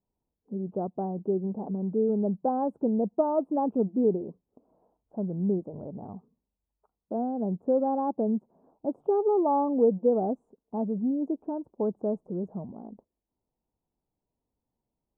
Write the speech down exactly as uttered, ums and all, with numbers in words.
Maybe drop by a gig in Kathmandu and then bask in Nepal's natural beauty. Sounds amazing right now. But until that happens, let's travel along with Divas as his music transports us to his homeland.